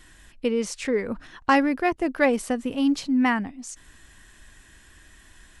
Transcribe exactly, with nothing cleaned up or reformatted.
It is true, I regret the grace of the ancient manners.